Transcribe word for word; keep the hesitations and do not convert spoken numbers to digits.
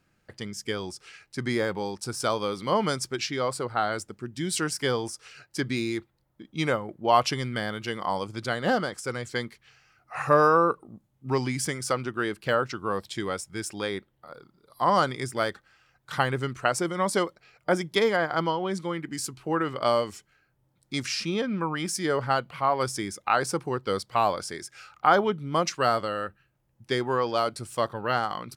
acting skills to be able to sell those moments, but she also has the producer skills to be, you know, watching and managing all of the dynamics. And I think her releasing some degree of character growth to us this late uh, on is like kind of impressive. And also, as a gay guy, I'm always going to be supportive of, if she and Mauricio had policies, I support those policies. I would much rather they were allowed to fuck around,